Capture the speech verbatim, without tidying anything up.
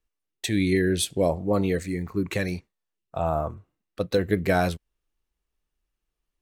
two years. Well, one year if you include Kenny. Um, but they're good guys.